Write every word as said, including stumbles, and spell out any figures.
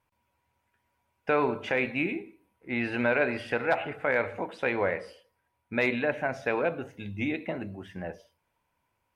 TouchID yezmer ad iserreḥ i Firefox iOS ma yella tansawant teldi yakan deg usnas.